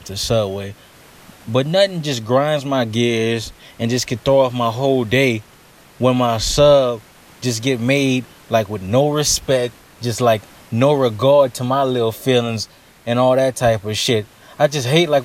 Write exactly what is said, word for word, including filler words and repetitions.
to Subway. But nothing just grinds my gears and just can throw off my whole day when my sub just get made like with no respect, just like no regard to my little feelings and all that type of shit. I just hate like